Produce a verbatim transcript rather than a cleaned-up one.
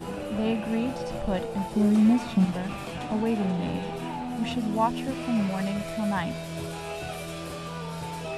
They agreed to put in Fiorina's chamber a waiting maid, who should watch her from morning till night.